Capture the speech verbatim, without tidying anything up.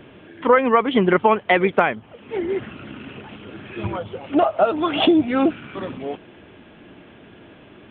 throwing rubbish into the phone every time. Not a fucking you.